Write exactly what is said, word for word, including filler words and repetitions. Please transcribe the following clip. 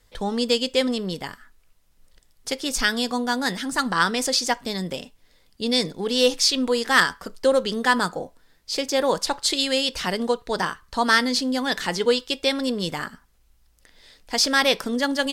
도움이 되기 때문입니다. 특히 장의 건강은 항상 마음에서 시작되는데 이는 우리의 핵심 부위가 극도로 민감하고 실제로 척추 이외의 다른 곳보다 더 많은 신경을 가지고 있기 때문입니다. 다시 말해 긍정적인